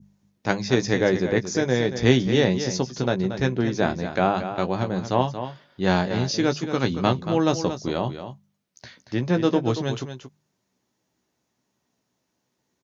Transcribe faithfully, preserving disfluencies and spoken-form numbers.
당시에 제가 이제 넥슨을 제이의 엔씨소프트나 닌텐도이지 않을까라고 하면서 야, 엔씨가 주가가 이만큼 올랐었고요. 닌텐도도 보시면 주